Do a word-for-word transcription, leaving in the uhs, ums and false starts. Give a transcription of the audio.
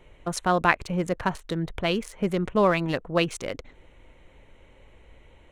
Miles fell back to his accustomed place, his imploring look wasted.